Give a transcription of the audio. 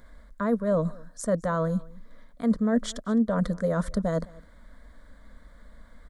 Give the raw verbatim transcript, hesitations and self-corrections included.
"I will," said Dolly, and marched undauntedly off to bed.